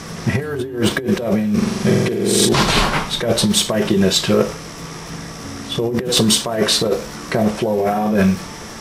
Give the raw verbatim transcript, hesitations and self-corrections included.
Hare's ear is good. I mean, it gets, it's got some spikiness to it. So we'll get some spikes that kind of flow out, and